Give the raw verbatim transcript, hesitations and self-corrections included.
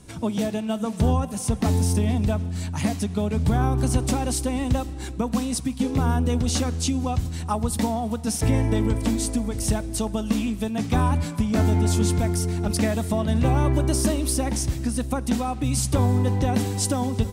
Oh, yet another war that's about to stand up. I had to go to ground cause I tried to stand up, but when you speak your mind they will shut you up. I was born with the skin they refuse to accept or believe in a God the other disrespects. I'm scared to fall in love with the same sex, cause if I do I'll be stoned to death, stoned to death.